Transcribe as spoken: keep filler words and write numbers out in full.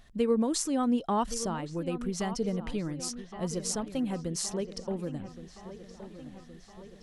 They were mostly on the offside, where they presented an appearance as if something had been slaked over them.